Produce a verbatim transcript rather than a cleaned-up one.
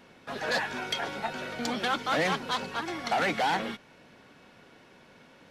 Ano? Aray ka?